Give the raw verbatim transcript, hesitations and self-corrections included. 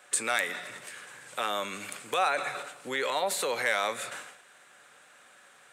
tonight. Um, but we also have